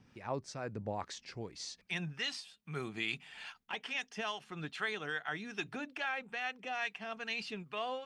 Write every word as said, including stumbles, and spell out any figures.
the outside-the-box choice. In this movie, I can't tell from the trailer, are you the good guy, bad guy combination, Bo?